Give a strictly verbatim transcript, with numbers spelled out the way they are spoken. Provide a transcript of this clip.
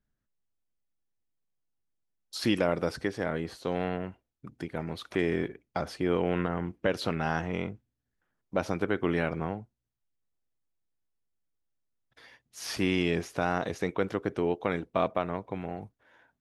Sí, la verdad es que se ha visto, digamos que ha sido un personaje bastante peculiar, ¿no? Sí, esta, este encuentro que tuvo con el Papa, ¿no? Como